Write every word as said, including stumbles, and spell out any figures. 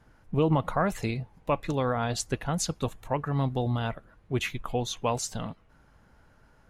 Will McCarthy popularized the concept of programmable matter, which he calls Wellstone.